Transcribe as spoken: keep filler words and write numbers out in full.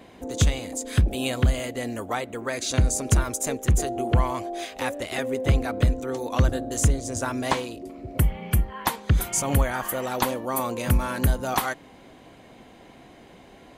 The chance, being led in the right direction, sometimes tempted to do wrong. After everything I've been through, all of the decisions I made, somewhere I feel I went wrong. Am I another art?